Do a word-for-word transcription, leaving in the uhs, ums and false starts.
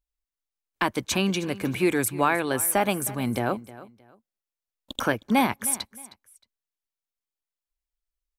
At the Changing the Computer's Wireless Settings window, click Next.